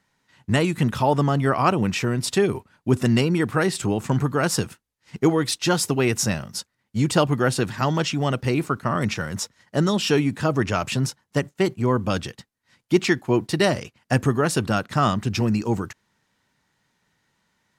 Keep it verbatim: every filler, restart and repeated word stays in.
Now you can call them on your auto insurance too with the Name Your Price tool from Progressive. It works just the way it sounds. You tell Progressive how much you want to pay for car insurance, and they'll show you coverage options that fit your budget. Get your quote today at progressive dot com to join the over